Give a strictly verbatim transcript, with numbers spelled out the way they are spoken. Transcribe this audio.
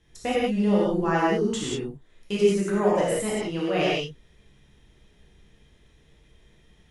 Better you know who I allude to. It is the girl that sent me away.